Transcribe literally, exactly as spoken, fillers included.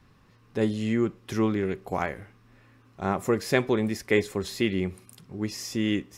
that you truly require. Uh, for example, in this case for city, we see